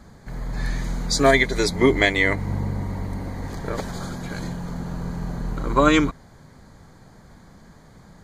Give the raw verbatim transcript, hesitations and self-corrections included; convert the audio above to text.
So now I get to this boot menu. Oh, okay. Volume